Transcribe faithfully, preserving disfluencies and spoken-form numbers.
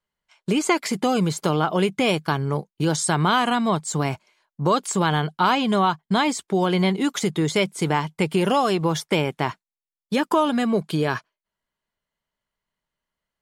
Lisäksi toimistolla oli teekannu, jossa Mara Motsue, Botswanan ainoa naispuolinen yksityisetsivä, teki rooibos-teetä, ja kolme mukia,